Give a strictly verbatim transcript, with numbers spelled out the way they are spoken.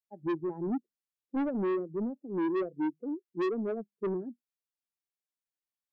Abidjanic provenien d'una família rica i era molt estimat.